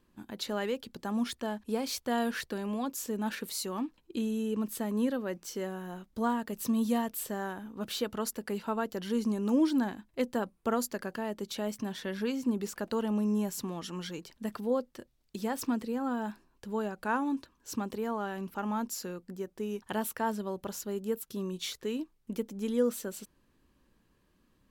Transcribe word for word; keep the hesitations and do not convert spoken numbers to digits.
о человеке, потому что я считаю, что эмоции — наше все. И эмоционировать, плакать, смеяться, вообще просто кайфовать от жизни нужно. Это просто какая-то часть нашей жизни, без которой мы не сможем жить. Так вот, я смотрела твой аккаунт, смотрела информацию, где ты рассказывал про свои детские мечты, где ты делился со